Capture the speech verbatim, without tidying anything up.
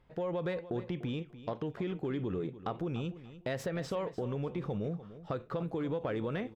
এপৰ বাবে OTP autofill কৰিবলৈ আপুনি এছ এম এছৰ অনুমতিসমূহ সক্ষম কৰিব পাৰিবনে